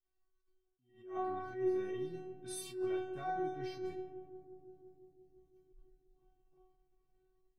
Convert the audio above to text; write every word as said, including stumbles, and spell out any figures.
Il y a un réveil sur la table de chevet.